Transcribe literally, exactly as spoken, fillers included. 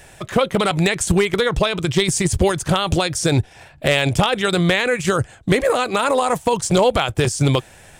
Cook coming up next week. They're going to play up at the J C Sports Complex. And, and Todd, you're the manager. Maybe not, not a lot of folks know about this in the